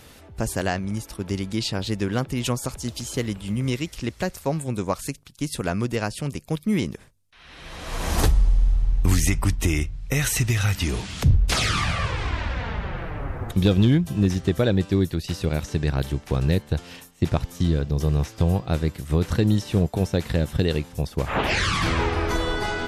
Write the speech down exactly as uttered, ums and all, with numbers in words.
Face à la ministre déléguée chargée de l'intelligence artificielle et du numérique, les plateformes vont devoir s'expliquer sur la modération des contenus haineux. Vous écoutez R C B Radio. Bienvenue, n'hésitez pas, la météo est aussi sur r c b radio point net. C'est parti dans un instant avec votre émission consacrée à Frédéric François.